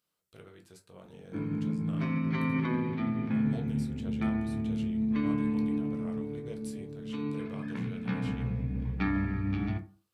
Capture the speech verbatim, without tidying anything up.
Prvé vycestovanie je účasť na modnej súťaži alebo súťaži mladých modných návrhárov v Liberci, takže treba držať našim